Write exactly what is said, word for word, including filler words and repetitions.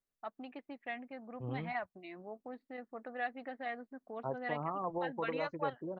अपनी किसी फ्रेंड के ग्रुप में हम्म। है अपने, वो कुछ फोटोग्राफी का शायद उसने कोर्स वगैरह अच्छा, किया, हाँ उसके वो पास बढ़िया फोटोग्राफी क्वाल करती है